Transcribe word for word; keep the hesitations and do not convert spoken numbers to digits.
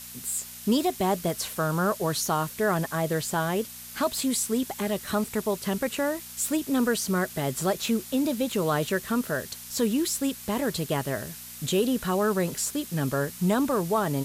Need a bed that's firmer or softer on either side? Helps you sleep at a comfortable temperature? Sleep Number smart beds let you individualize your comfort, so you sleep better together. J D Power ranks Sleep Number number one in